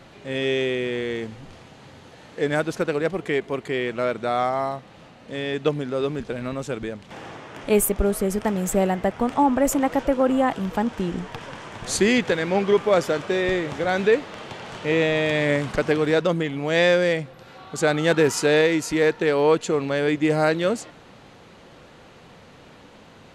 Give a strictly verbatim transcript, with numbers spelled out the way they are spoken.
eh, en esas dos categorías porque, porque la verdad eh, dos mil dos dos mil tres no nos servían. Este proceso también se adelanta con hombres en la categoría infantil. Sí, tenemos un grupo bastante grande, eh, categoría dos mil nueve, o sea, niñas de seis, siete, ocho, nueve y diez años.